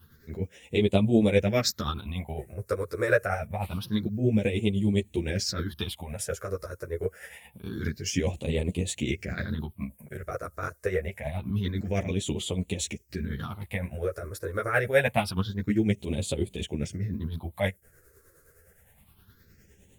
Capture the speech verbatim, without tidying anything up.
niin kuin, ei mitään boomereita vastaan, niin kuin, mutta, mutta me eletään vähän tämmöistä niin kuin boomereihin jumittuneessa yhteiskunnassa, jos katsotaan, että niin kuin, yritysjohtajien keski-ikää ja niin kuin, ylipäätään päättäjien ikää ja mihin niin kuin, varallisuus on keskittynyt ja kaikkea muuta tämmöistä, niin me vähän niin kuin, eletään semmoisessa niin kuin, jumittuneessa yhteiskunnassa, mihin niin kuin, kaikki